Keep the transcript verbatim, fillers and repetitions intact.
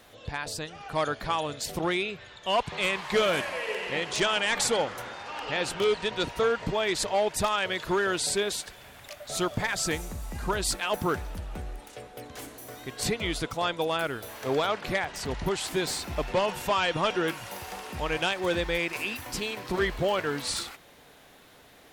Passing, Carter Collins three, up and good. And John Axel has moved into third place all-time in career assist, surpassing Chris Alpert. Continues to climb the ladder. The Wildcats will push this above five hundred on a night where they made eighteen three-pointers.